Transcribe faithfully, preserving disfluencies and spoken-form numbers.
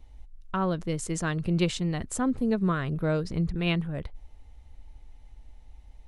All of this is on condition that something of mine grows into manhood.